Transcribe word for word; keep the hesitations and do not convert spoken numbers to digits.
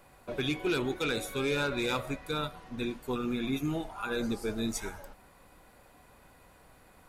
La película evoca la historia de África del colonialismo a la independencia.